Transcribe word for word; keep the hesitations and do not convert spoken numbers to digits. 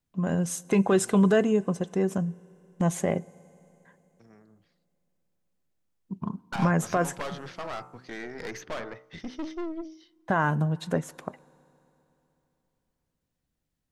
Mas tem coisas que eu mudaria, com certeza, né, na série. Hum. Ah, Mais você não pode básica. me falar, porque é spoiler. Tá, não vou te dar spoiler.